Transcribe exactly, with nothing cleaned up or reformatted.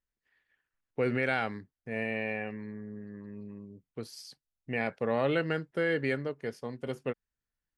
Pues mira, em, pues mira, probablemente viendo que son tres personas.